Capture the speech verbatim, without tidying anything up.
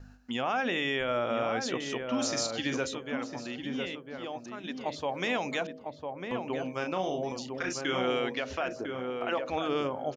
Miral et, euh, et sur, surtout euh, c'est ce qui les a sauvés à la pandémie et qui est en train de les transformer en GAFA, dont maintenant on dit presque GAFAD. Alors qu'en euh, en